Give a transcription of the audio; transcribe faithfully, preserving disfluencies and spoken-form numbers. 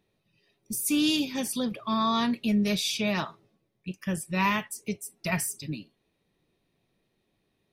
The sea has lived on in this shell because that's its destiny.